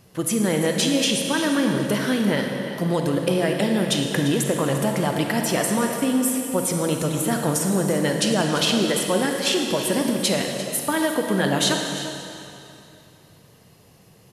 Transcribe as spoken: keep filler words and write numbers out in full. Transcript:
Puțină energie și spală mai multe haine. Cu modul A I Energy, când este conectat la aplicația SmartThings, poți monitoriza consumul de energie al mașinii de spălat și îl poți reduce. Spală cu până la șapte